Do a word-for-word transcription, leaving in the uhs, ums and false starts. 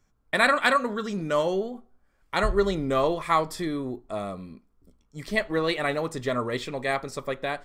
And I don't, I don't really know, I don't really know how to, um, you can't really, and I know it's a generational gap and stuff like that,